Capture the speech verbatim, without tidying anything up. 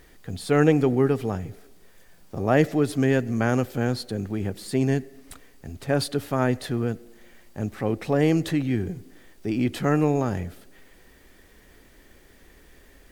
concerning the word of life. The life was made manifest, and we have seen it, and testify to it, and proclaim to you the eternal life,